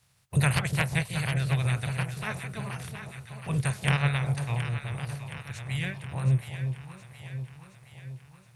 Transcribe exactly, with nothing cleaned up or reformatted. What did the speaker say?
Und dann habe ich tatsächlich eine sogenannte Platzreise gemacht und das jahrelang Traum gespielt und